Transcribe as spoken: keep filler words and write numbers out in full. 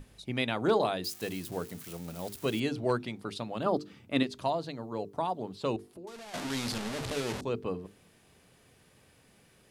He may not realize that he's working for someone else, but he is working for someone else, and it's causing a real problem. So for that reason, we'll play a clip of